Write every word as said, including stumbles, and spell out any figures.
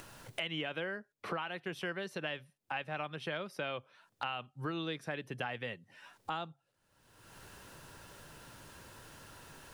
any other product or service that I've I've had on the show. So um, really excited to dive in. Um,